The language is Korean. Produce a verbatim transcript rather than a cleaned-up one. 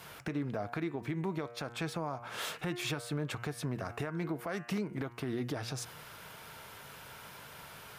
드립니다. 그리고 빈부격차 최소화해 주셨으면 좋겠습니다. 대한민국 파이팅! 이렇게 얘기하셨습니다.